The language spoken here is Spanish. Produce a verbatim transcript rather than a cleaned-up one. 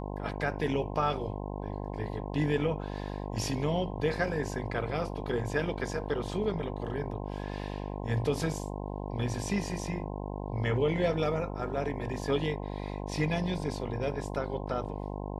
acá te lo pago, de, de que pídelo, y si no, déjale desencargados tu credencial, lo que sea, pero súbemelo corriendo. Y entonces me dice, sí, sí, sí, me vuelve a hablar, a hablar y me dice, oye, cien años de soledad está agotado.